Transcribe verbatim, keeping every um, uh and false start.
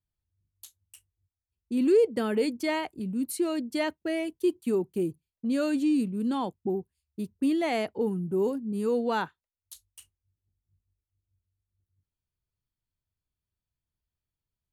Ìlú Ìdànrè jẹ́ ìlú tí ó jẹ́ pé kìkì òkè ni ó yí ìlú náà po. Ìpínlẹ̀ Oǹdó ni ó wà.